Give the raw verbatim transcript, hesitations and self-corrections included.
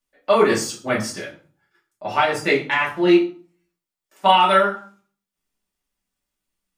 Otis Winston, Ohio State athlete, father,